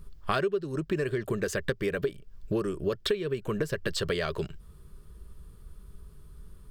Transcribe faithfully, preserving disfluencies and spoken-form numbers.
அறுபது உறுப்பினர்கள் கொண்ட சட்டப்பேரவை ஒரு ஒற்றையவை கொண்ட சட்டசபையாகும்.